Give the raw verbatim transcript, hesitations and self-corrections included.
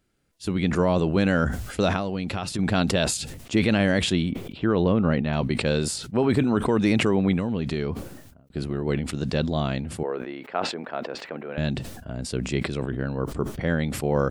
so we can draw the winner for the Halloween costume contest. Jake and I are actually here alone right now because, well, we couldn't record the intro when we normally do because we were waiting for the deadline for the costume contest to come to an end. Uh, and so Jake is over here and we're preparing for